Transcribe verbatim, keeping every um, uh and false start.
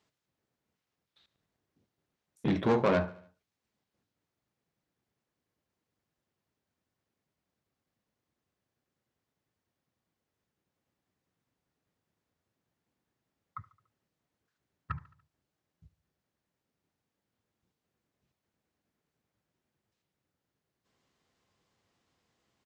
Il tuo qual è?